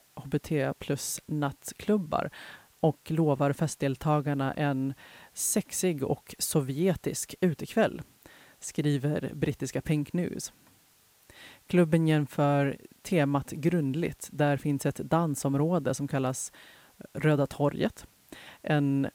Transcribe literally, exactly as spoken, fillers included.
H B T plus nattklubbar och lovar festdeltagarna en sexig och sovjetisk utekväll, skriver brittiska Pink News. Klubben jämför temat grundligt. Där finns ett dansområde som kallas Röda torget. En